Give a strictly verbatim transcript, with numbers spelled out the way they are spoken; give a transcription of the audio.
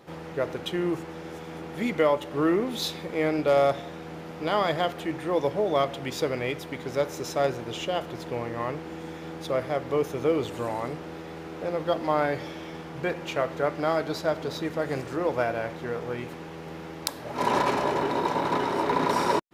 Got the two V-belt grooves, and uh, now I have to drill the hole out to be seven eighths because that's the size of the shaft it's going on. So I have both of those drawn, and I've got my bit chucked up. Now I just have to see if I can drill that accurately.